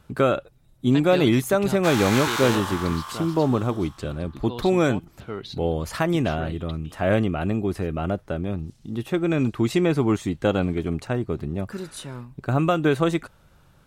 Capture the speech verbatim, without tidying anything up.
그러니까 인간의 일상생활 영역까지 지금 침범을 하고 있잖아요. 보통은 뭐 산이나 이런 자연이 많은 곳에 많았다면 이제 최근에는 도심에서 볼 수 있다라는 게 좀 차이거든요. 그렇죠. 그러니까 한반도에 서식